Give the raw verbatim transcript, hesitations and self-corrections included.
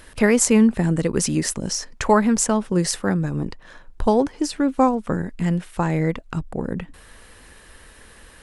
Harry soon found that it was useless, tore himself loose for a moment, pulled his revolver, and fired upward.